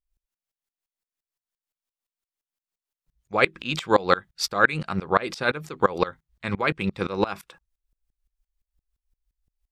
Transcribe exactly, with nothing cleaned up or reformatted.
Wipe each roller, starting on the right side of the roller and wiping to the left.